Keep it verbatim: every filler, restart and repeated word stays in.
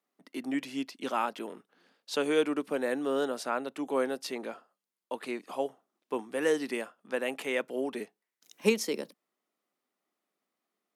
et nyt hit i radioen, så hører du det på en anden måde end os andre. Du går ind og tænker, okay, hov, bum, hvad lavede de der? Hvordan kan jeg bruge det? Helt sikkert.